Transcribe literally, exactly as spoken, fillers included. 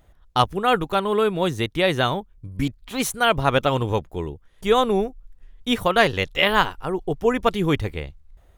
আপোনাৰ দোকানলৈ মই যেতিয়াই যাওঁ বিতৃষ্ণাৰ ভাৱ এটা অনুভৱ কৰোঁ কিয়নো ই সদায় লেতেৰা আৰু অপৰিপাটি হৈ থাকে।